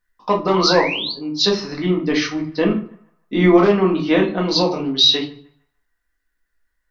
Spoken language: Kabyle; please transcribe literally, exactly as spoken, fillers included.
Qad anẓad nettat d Linda Swinton i yuran ungal Anẓad n Messi.